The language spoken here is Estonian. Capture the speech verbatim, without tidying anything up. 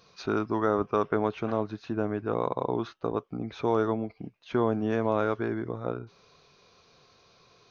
see tugevdab emotsionaalseid sidemeid ja austavat ning sooja kommunikatsiooni ema ja beebi vahel.